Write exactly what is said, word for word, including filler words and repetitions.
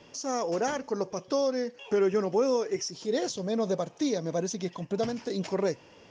orar con los pastores, pero yo no puedo exigir eso, menos de partida. Me parece que es completamente incorrecto.